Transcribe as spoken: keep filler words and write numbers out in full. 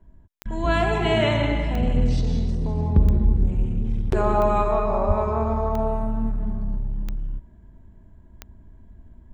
waiting patient for me, gone.